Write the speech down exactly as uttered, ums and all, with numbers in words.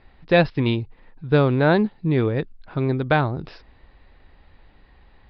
Destiny, though none knew it, hung in the balance.